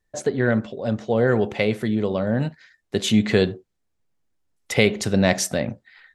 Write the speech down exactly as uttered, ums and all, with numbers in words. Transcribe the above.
that your empl- employer will pay for you to learn that you could take to the next thing.